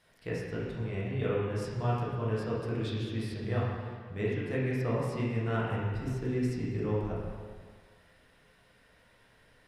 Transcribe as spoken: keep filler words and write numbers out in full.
게스트를 통해 여러분의 스마트폰에서 들으실 수 있으며 매주 댁에서 씨디나 엠피쓰리 씨디로 받